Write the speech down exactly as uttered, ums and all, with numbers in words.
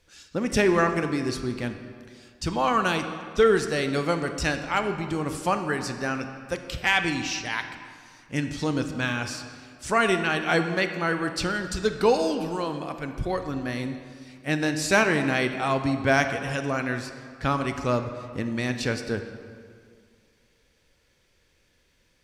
Let me tell you where I'm going to be this weekend. Tomorrow night, Thursday, November tenth, I will be doing a fundraiser down at the Cabbie Shack in Plymouth, Mass. Friday night, I make my return to the Gold Room up in Portland, Maine. And then Saturday night, I'll be back at Headliners Comedy Club in Manchester,